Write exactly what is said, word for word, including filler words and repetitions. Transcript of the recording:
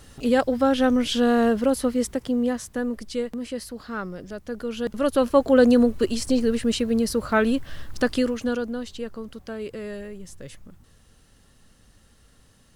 Ja uważam, że Wrocław jest takim miastem, gdzie my się słuchamy, dlatego że Wrocław w ogóle nie mógłby istnieć, gdybyśmy siebie nie słuchali w takiej różnorodności, jaką tutaj y, jesteśmy.